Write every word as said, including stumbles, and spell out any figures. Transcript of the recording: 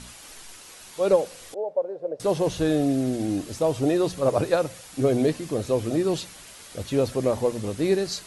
Bueno, hubo partidos amistosos en Estados Unidos, para variar, no en México, en Estados Unidos. Las Chivas fueron a jugar contra Tigres.